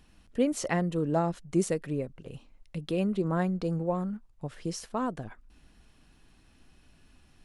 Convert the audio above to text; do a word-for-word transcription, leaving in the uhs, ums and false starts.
Prince Andrew laughed disagreeably, again reminding one of his father.